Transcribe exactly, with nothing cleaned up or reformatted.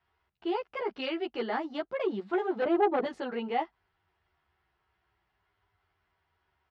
கேட்கிற கேள்விக்கெல்லாம் எப்படி இவ்வளவு விரைவா பதில் சொல்றீங்க?